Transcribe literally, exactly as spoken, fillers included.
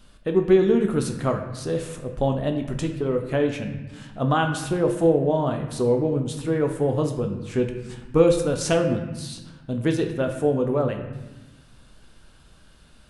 It would be a ludicrous occurrence if, upon any particular occasion, a man's three or four wives or a woman's three or four husbands should burst their cerements and visit their former dwelling.